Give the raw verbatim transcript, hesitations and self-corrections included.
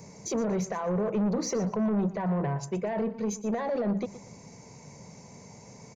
Il restauro indusse la comunità monastica a ripristinare l'antica